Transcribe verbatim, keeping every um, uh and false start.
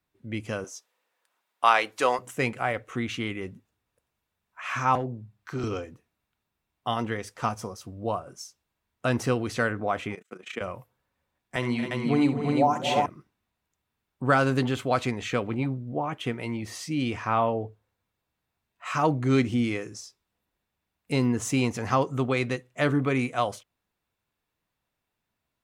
because I don't think I appreciated how good Andreas Katsulas was until we started watching it for the show. And you, and when you when watch you him, rather than just watching the show, when you watch him and you see how how good he is in the scenes and how the way that everybody else